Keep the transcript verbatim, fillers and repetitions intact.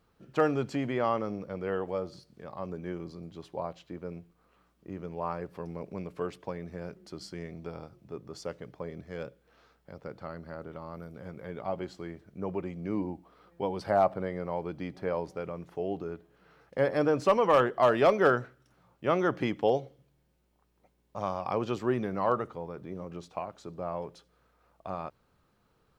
turned the T V on, and, and there it was, you know, on the news, and just watched even even live from when the first plane hit to seeing the, the, the second plane hit. At that time, had it on, and, and, and obviously nobody knew what was happening and all the details that unfolded. And, and then some of our, our younger younger people, uh, I was just reading an article that, you know, just talks about uh,